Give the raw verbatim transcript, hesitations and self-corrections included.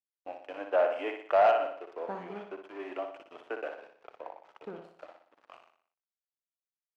ممکنه در یک قرن اتفاق بیفته، توی ایران تو دو سه دهه اتفاق بیفته.